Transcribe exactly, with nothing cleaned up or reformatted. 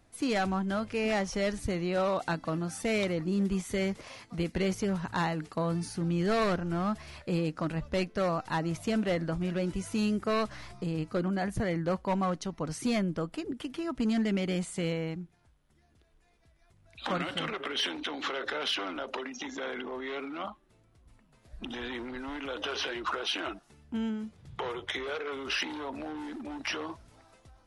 Decíamos, ¿no?, que ayer se dio a conocer el índice de precios al consumidor, ¿no?, eh, con respecto a diciembre del dos mil veinticinco, eh, con un alza del dos coma ocho por ciento. ¿Qué, qué, qué opinión le merece, Jorge? Bueno, esto representa un fracaso en la política del gobierno de disminuir la tasa de inflación, mm. porque ha reducido muy mucho